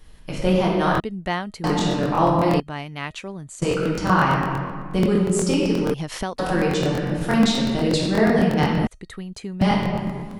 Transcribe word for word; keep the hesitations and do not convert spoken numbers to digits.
If they had not been bound to each other already by a natural and sacred tie, they would instinctively have felt for each other a friendship that is rarely met with between two men.